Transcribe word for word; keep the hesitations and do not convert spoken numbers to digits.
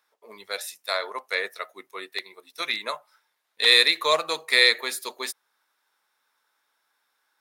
università europee, tra cui il Politecnico di Torino, e ricordo che questo, questo